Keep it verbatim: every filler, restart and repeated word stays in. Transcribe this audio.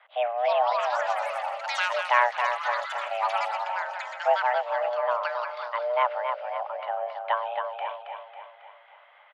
I never, never, never until his dying day.